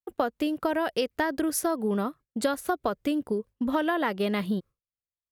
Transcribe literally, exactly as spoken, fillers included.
ପତିଙ୍କର ଏତାଦୃଶ ଗୁଣ ଯଶପତିଙ୍କୁ ଭଲ ଲାଗେ ନାହିଁ।